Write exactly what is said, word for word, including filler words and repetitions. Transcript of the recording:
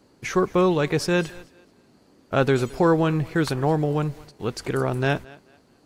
Short bow, like I said. Uh, there's a poor one, here's a normal one. Let's get her on that.